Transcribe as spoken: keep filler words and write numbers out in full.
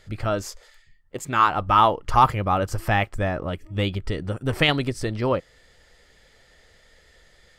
because it's not about talking about it. It's the fact that like they get to the, the family gets to enjoy it.